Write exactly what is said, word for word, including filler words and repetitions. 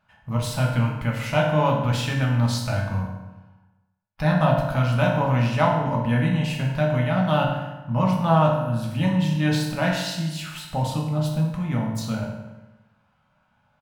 wersetu pierwszego do siedemnastego. Temat każdego rozdziału objawienia świętego Jana można zwięźle streścić w sposób następujący.